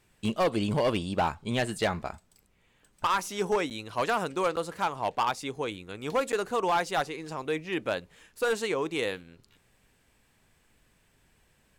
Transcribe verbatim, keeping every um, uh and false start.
赢二比零或二比一吧，应该是这样吧。巴西会赢，好像很多人都是看好巴西会赢的。你会觉得克罗埃西亚其实赢场对日本算是有点